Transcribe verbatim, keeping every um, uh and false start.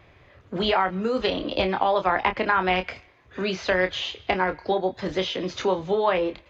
we are moving in all of our economic research and our global positions to avoid